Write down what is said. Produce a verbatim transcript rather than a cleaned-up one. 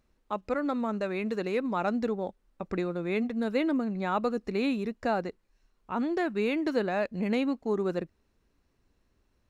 அப்புறம் நம்ம அந்த வேண்டுதலையே மறந்துடுவோம். அப்படி ஒன்று வேண்டுனதே நம்ம ஞாபகத்திலேயே இருக்காது. அந்த வேண்டுதலை நினைவு கூறுவதற்கு